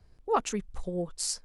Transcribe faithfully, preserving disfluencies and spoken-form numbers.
What reports?